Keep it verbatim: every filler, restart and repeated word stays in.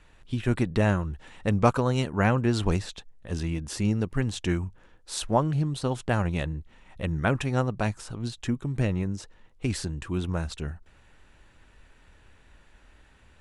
He took it down, and buckling it round his waist, as he had seen the prince do, swung himself down again, and mounting on the backs of his two companions, hastened to his master.